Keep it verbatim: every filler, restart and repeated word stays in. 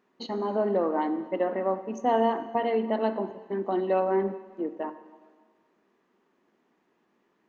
llamado Logan, pero rebautizada para evitar la confusión con Logan, Utah.